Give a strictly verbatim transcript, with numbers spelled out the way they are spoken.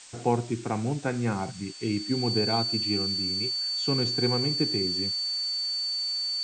I rapporti fra montagnardi e i più moderati girondini sono estremamente tesi.